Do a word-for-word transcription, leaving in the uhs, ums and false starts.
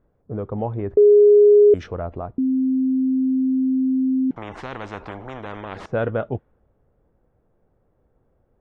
Önök a Ma Hét műsorát látják. Mint szervezetünk minden más szerve